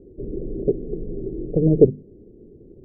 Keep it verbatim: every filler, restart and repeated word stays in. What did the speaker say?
ทำไมถึง